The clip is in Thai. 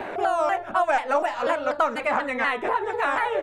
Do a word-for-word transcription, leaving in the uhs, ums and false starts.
เลยเอาแหวะแล้วแหวะเอาเล่นแล้วตอนนี้แกทำยังไงแกทำยังไง